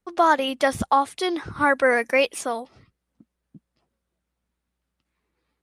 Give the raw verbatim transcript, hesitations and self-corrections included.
A body doth often harbour a great soul.